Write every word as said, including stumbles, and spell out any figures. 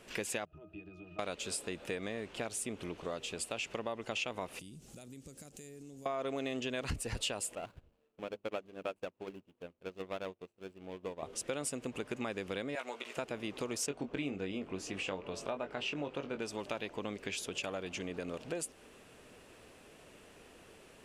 că se apropie rezolvarea acestei teme, chiar simt lucrul acesta și probabil că așa va fi, dar din păcate nu va rămâne în generația aceasta. Mă refer la generația politică, rezolvarea autostrăzii Moldova. Sperăm să se întâmple cât mai devreme, iar mobilitatea viitorului să cuprindă inclusiv și autostrada ca și motor de dezvoltare economică și socială a regiunii de nord-est,